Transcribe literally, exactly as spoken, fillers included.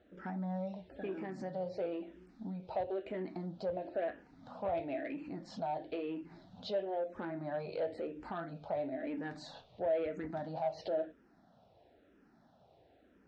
primary because it is a Republican and Democrat primary. It's not a general primary, it's a party primary. That's why everybody has to